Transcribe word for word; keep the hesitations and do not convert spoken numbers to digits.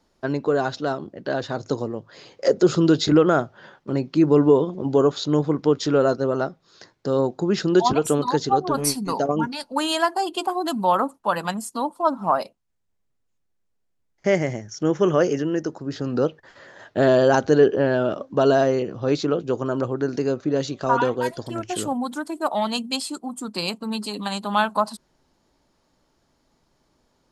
Journey করে আসলাম, এটা সার্থক হলো। এত সুন্দর ছিল না, মানে কি বলবো, বরফ স্নোফল পড়ছিল রাতের বেলা। তো খুবই সুন্দর ছিল, অনেক চমৎকার ছিল। স্নোফল তুমি হচ্ছিল? তাওয়াং, মানে ওই এলাকায় কি তাহলে বরফ পড়ে, মানে স্নোফল হয়? হ্যাঁ হ্যাঁ হ্যাঁ, স্নোফল হয়, এই জন্যই তো খুবই সুন্দর। আহ, রাতের আহ, বেলায় হয়েছিল, যখন আমরা হোটেল থেকে ফিরে আসি খাওয়া তার দাওয়া করে, মানে কি তখন ওটা হচ্ছিল। সমুদ্র থেকে অনেক বেশি উঁচুতে? তুমি যে মানে তোমার কথা